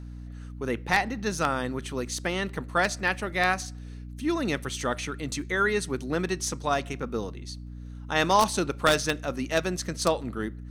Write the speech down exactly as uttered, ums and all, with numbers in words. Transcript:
with a patented design which will expand compressed natural gas fueling infrastructure into areas with limited supply capabilities. I am also the president of the Evans Consultant Group,